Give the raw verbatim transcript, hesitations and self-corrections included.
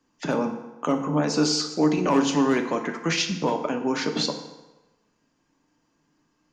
Farewell comprises fourteen originally recorded Christian pop and worship songs.